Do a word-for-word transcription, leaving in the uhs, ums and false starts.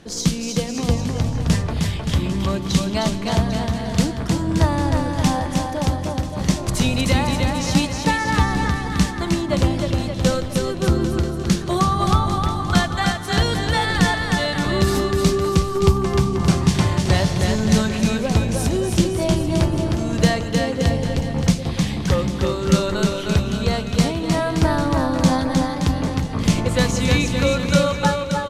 少しでも気持ちが軽くなるはずと口に出したら涙が一粒おおまた伝ってる夏の日は過ぎてゆくだけで心の日焼けが治らない優しいこと